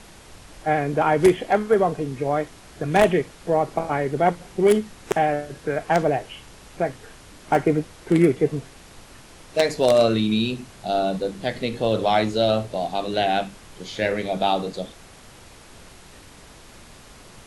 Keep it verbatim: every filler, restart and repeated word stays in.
And I wish everyone can enjoy the magic brought by the Web three at uh, Avalanche. Thanks. I give it to you, Jason. Thanks for Lini, uh, the technical advisor for our lab, for sharing about the